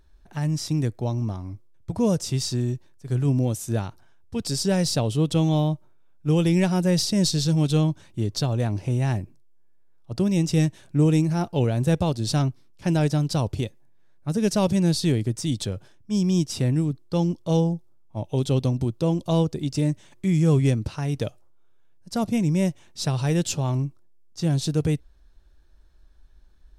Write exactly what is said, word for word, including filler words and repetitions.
安心的光芒。不过其实这个路莫斯啊，不只是在小说中哦，罗琳让他在现实生活中也照亮黑暗。好多年前，罗琳他偶然在报纸上看到一张照片，然后这个照片呢是有一个记者秘密潜入东欧哦，欧洲东部东欧的一间育幼院拍的。照片里面小孩的床竟然是都被